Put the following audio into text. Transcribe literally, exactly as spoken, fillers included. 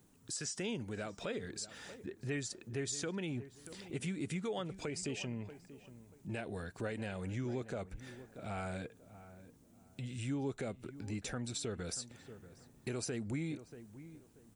sustain without players. There's there's so many. If you if you go on the PlayStation Network right now and you look up uh, you look up the terms of service, it'll say we